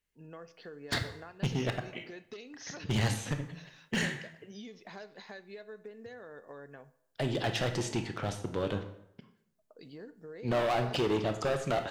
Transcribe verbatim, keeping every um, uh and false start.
North Korea, but not necessarily yeah. good things. Yes. Like, you've have have you ever been there or, or no? I I tried to sneak across the border. You're brave. No, I'm kidding. Of course not.